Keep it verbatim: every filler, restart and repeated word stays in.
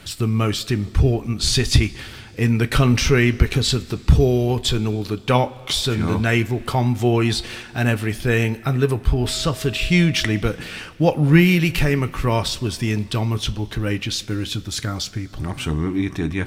It's the most important city in the country because of the port and all the docks and sure. the naval convoys and everything. And Liverpool suffered hugely, but what really came across was the indomitable, courageous spirit of the Scouse people. Absolutely, it did, yeah.